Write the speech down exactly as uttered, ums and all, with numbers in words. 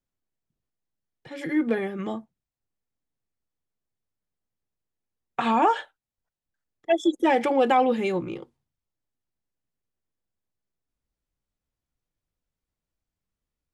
他是日本人吗？啊，他是在中国大陆很有名。